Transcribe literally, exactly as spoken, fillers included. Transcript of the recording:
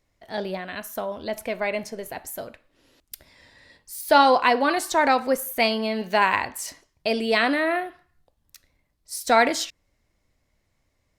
Eliana. So let's get right into this episode. So I want to start off with saying that Eliana started